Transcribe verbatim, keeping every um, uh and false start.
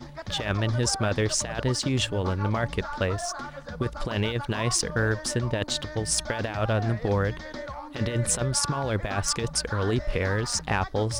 Jem and his mother sat as usual in the marketplace, with plenty of nice herbs and vegetables spread out on the board, and in some smaller baskets early pears, apples,